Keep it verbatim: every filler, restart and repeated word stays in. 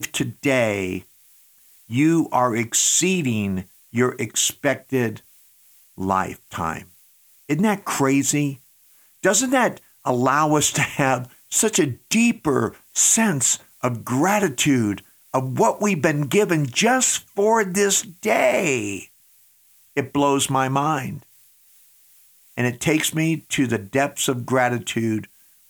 today, you are exceeding your expected lifetime. Isn't that crazy? Doesn't that allow us to have such a deeper sense of gratitude of what we've been given just for this day? It blows my mind. And it takes me to the depths of gratitude